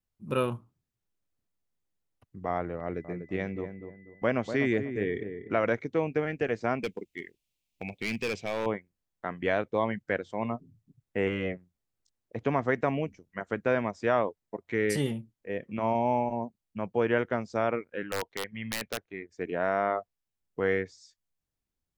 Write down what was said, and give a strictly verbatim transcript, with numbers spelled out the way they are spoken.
bro. Vale, vale, te entiendo. Bueno, sí, este, la verdad es que esto es un tema interesante porque como estoy interesado en cambiar toda mi persona, eh, esto me afecta mucho, me afecta demasiado, porque Sí, eh, no, no podría alcanzar eh, lo que es mi meta, que sería, pues,